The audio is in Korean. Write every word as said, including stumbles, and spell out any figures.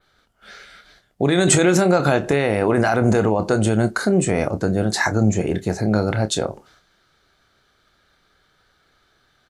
우리는 죄를 생각할 때 우리 나름대로 어떤 죄는 큰 죄, 어떤 죄는 작은 죄 이렇게 생각을 하죠.